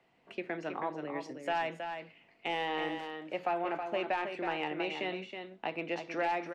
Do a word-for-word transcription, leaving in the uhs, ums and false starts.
keyframes on all the layers inside. And if I want to play back through my animation, I can just drag